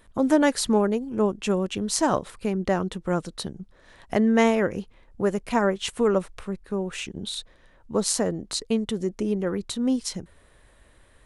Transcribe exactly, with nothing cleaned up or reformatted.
On the next morning Lord George himself came down to Brotherton, and Mary, with a carriage full of precautions, was sent into the deanery to meet him.